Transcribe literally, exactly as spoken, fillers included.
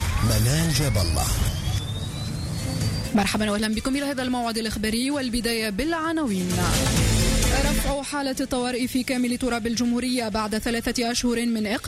منال جاب الله. مرحبا واهلا بكم الى هذا الموعد الاخباري، والبدايه بالعناوين. رفع حالة الطوارئ في كامل تراب الجمهورية بعد ثلاثة أشهر من إقامة